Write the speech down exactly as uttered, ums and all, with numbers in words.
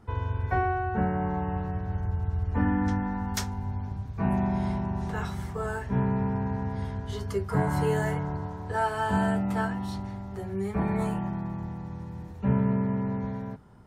Parfois, je te confierai la tâche de m'aimer.